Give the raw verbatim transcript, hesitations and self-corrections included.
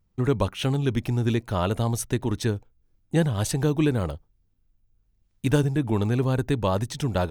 യുടെ ഭക്ഷണം ലഭിക്കുന്നതിലെ കാലതാമസത്തെക്കുറിച്ച് ഞാൻ ആശങ്കാകുലനാണ്. ഇത് അതിന്റെ ഗുണനിലവാരത്തെ ബാധിച്ചിട്ടുണ്ടാകാം.